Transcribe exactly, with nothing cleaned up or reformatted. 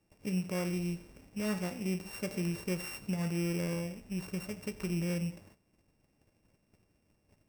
in poly. Then I was like, eh, this such a useless module, like it's expected to learn